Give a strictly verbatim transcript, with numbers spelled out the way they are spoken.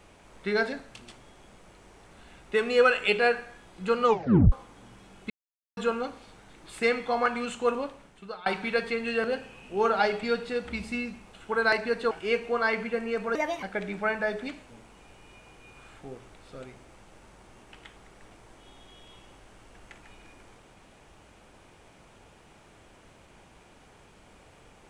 ঠিক আছে, তেমনি এবার এটার জন্য জন্য সেম কমান্ড ইউজ করব, শুধু আইপিটা চেঞ্জ হয়ে যাবে। ওর আইপি হচ্ছে পিসি ফোরের আইপি হচ্ছে এ কোন আইপিটা নিয়ে পড়ে যাবে একটা ডিফারেন্ট আইপি ফোর, সরি